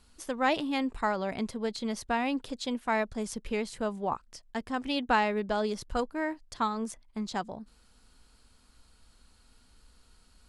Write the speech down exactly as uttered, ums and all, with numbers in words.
the right-hand parlor into which an aspiring kitchen fireplace appears to have walked, accompanied by a rebellious poker, tongs, and shovel.